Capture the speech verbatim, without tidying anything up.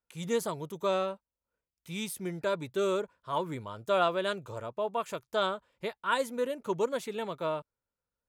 कितें सांगू तुका, तीस मिण्टां भितर हांव विमानतळावेल्यान घरा पावपाक शकतां हें आयज मेरेन खबर नाशिल्लें म्हाका.